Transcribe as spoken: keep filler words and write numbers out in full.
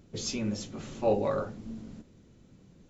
We've seen this before.